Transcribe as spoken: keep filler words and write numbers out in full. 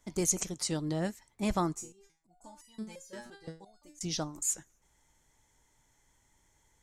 des écritures neuves, inventives ou confirment des œuvres de haute exigence.